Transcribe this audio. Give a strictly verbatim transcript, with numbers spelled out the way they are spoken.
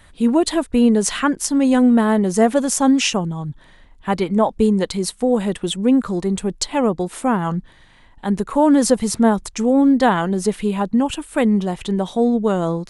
He would have been as handsome a young man as ever the sun shone on, had it not been that his forehead was wrinkled into a terrible frown, and the corners of his mouth drawn down as if he had not a friend left in the whole world.